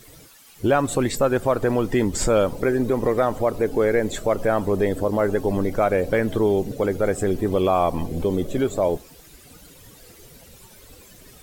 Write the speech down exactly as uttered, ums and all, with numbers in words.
Le-am solicitat de foarte mult timp să prezinte un program foarte coerent și foarte amplu de informare și de comunicare pentru colectare selectivă la domiciliu sau